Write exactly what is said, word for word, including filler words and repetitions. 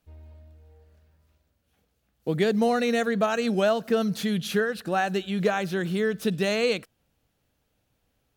Well, good morning, everybody. Welcome to church. Glad that you guys are here today.